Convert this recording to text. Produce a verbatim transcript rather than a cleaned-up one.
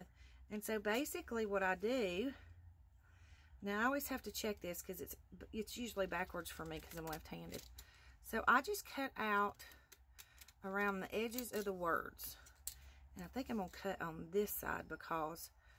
And so basically what I do, now I always have to check this because it's, it's usually backwards for me because I'm left-handed. So I just cut out around the edges of the words. And I think I'm going to cut on this side because